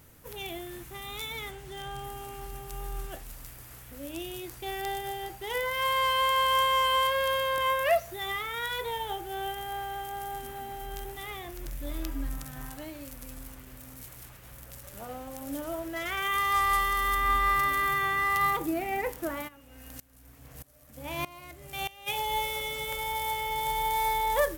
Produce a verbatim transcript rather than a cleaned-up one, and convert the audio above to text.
His hands are please get their side open and save my baby. Oh, no matter your flower that never